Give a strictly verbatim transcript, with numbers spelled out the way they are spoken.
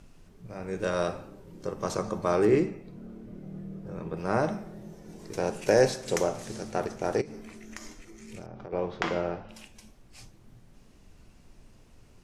Nah, ini udah terpasang kembali dengan benar. Kita tes, coba kita tarik-tarik. Nah, kalau sudah